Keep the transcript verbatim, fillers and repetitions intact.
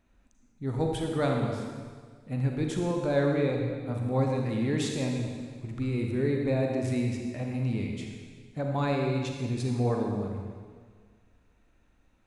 Your hopes are groundless, and habitual diarrhea of more than a year's standing would be a very bad disease at any age. At my age, it is a mortal one.